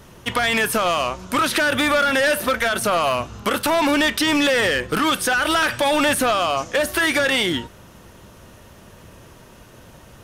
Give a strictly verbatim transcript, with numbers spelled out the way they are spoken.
पाइनेछ। पुरस्कार विवरण यस प्रकार छ। प्रथम हुने टिमले रु चार लाख पाउनेछ। यस्तै गरी